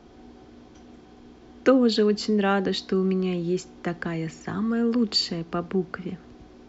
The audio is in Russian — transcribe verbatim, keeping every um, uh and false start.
тоже очень рада что у меня есть такая самая лучшая по букве